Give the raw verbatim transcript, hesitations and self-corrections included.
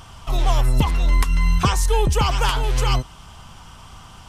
Motherfucker. High school dropout.